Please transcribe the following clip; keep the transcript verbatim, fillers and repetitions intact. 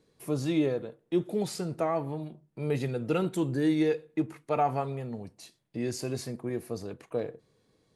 Fazia era, eu concentrava-me, imagina, durante o dia eu preparava a minha noite. E ia ser assim que eu ia fazer, porque